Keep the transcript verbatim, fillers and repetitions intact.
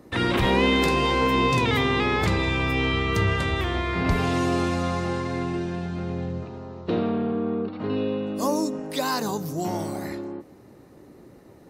Oh, God of War.